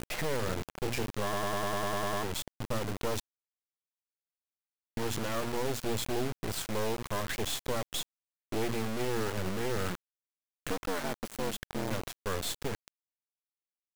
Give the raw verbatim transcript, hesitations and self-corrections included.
pure and cogent thoughts by the dust was now noiselessly with slow, cautious steps, wading nearer and nearer, took her at the first glance for a stick.